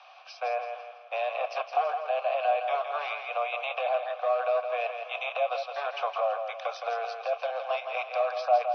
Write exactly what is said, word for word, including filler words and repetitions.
And it's important, and, and I do agree, you know, you need to have your guard up, and you need to have a spiritual guard, because there is definitely a dark side